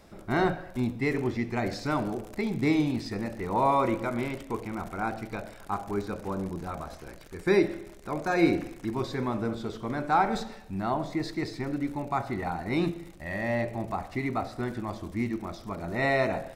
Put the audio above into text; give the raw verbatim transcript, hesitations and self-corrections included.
Hein? Em termos de traição, ou tendência, né? Teoricamente, porque na prática a coisa pode mudar bastante. Perfeito? Então tá aí. E você mandando seus comentários, não se esquecendo de compartilhar, hein? É, compartilhe bastante o nosso vídeo com a sua galera.